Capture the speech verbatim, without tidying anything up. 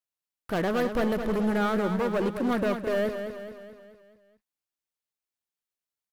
கடவாய் பல்ல புடுங்கினா ரொம்ப வலிக்குமா டாக்டர்?